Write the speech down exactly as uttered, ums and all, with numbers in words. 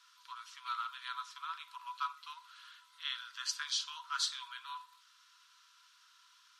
por encima de la media nacional y por lo tanto el descenso ha sido menor.